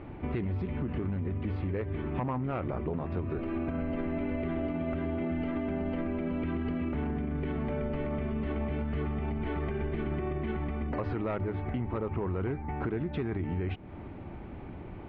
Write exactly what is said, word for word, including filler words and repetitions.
Temizlik kültürünün etkisiyle hamamlarla donatıldı. Asırlardır imparatorları, kraliçeleri iyileştirdi.